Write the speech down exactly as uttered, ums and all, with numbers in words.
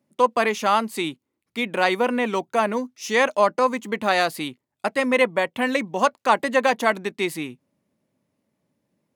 ਤੋਂ ਪਰੇਸ਼ਾਨ ਸੀ ਕਿ ਡਰਾਈਵਰ ਨੇ ਲੋਕਾਂ ਨੂੰ ਸ਼ੇਅਰ ਆਟੋ ਵਿੱਚ ਬਿਠਾਇਆ ਸੀ ਅਤੇ ਮੇਰੇ ਬੈਠਣ ਲਈ ਬਹੁਤ ਘੱਟ ਜਗ੍ਹਾ ਛੱਡ ਦਿੱਤੀ ਸੀ।